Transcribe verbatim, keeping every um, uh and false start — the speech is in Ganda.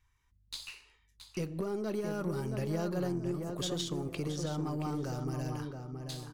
Eggwanga lya Rwanda lyagala nnyo okusosonkereza amawanga amalala.